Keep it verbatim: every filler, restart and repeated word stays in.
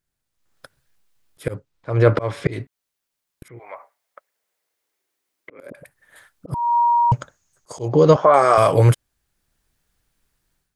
叫他们叫巴菲猪嘛。火锅的话，我们